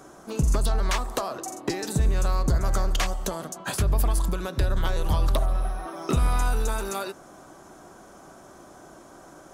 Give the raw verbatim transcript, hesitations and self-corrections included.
مازال معطل يرزيني راه كاع ما كنتأثر حسابها في راسك قبل ما دير معايا الغلطة. لا لا لا